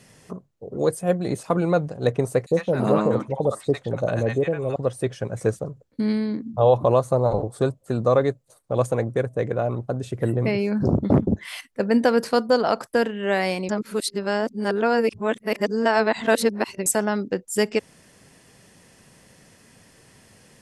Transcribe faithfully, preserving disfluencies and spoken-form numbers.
ويسحب لي يسحب لي الماده. لكن سكسيشن دلوقتي اه. مش بحضر سيكشن، بقى نادرا ان انا احضر سيكشن اساسا. امم. هو خلاص انا وصلت لدرجه خلاص انا كبرت يا جدعان، محدش يكلمني. ايوه. طب انت بتفضل اكتر يعني مثلا في وجبات ان لو ذكرت لا بحرش بحث مثلا بتذاكر